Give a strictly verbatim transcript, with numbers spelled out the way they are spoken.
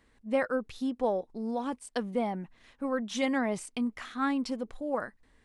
There are people, lots of them, who are generous and kind to the poor.